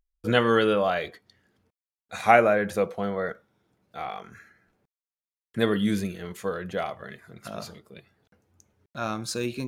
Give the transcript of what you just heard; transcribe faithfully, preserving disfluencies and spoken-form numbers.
never really like highlighted to the point where um, they were using him for a job or anything specifically. Oh. Um, so you can